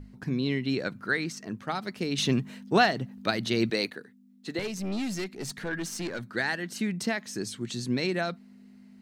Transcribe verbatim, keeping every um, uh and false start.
community of grace and provocation led by Jay Baker. Today's music is courtesy of Gratitude Texas, which is made up